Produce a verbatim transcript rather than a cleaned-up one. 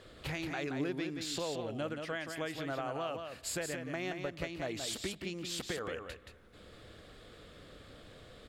became a living soul. Another translation that I love said, and man became a speaking spirit.